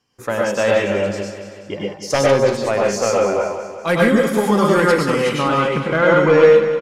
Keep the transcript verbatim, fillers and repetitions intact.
Anastasia, just, yeah, Sungo just played so well. I agree with the format of your explanation. I compared with